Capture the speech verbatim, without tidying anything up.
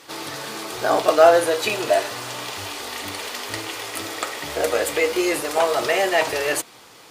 Damo pa dole začimbe. Treba je spet jezdi malo na mene, ker jaz